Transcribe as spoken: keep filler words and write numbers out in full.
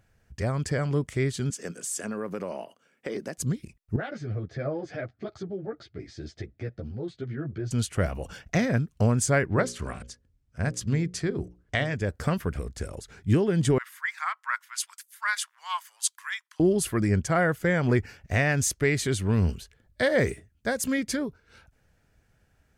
Downtown locations in the center of it all. Hey, that's me. Radisson Hotels have flexible workspaces to get the most of your business travel and on-site restaurants. That's me too. And at Comfort Hotels, you'll enjoy free hot breakfast with fresh waffles, great pools for the entire family, and spacious rooms. Hey, that's me too.